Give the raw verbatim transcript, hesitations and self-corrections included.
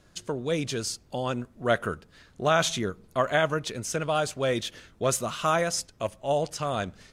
for wages on record. Last year, our average incentivized wage was the highest of all time